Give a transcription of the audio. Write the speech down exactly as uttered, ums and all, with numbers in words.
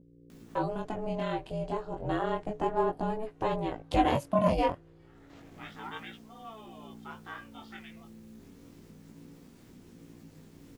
Aún no termina aquí la jornada. ¿Qué tal va todo en España? ¿Qué hora es por allá? Pues ahora mismo faltan doce minutos.